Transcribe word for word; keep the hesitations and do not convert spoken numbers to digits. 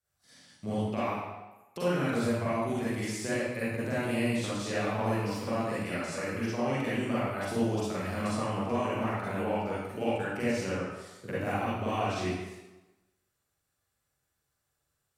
Mutta todennäköisempää on kuitenkin se, että Danny Ainge on siellä valinnut strategiassa. Ja jos mä oikein ymmärrän näistä luvuista, niin hän on sanonut, että Lauri Markkanen, Walker, Walker Kessler vetää Agbaji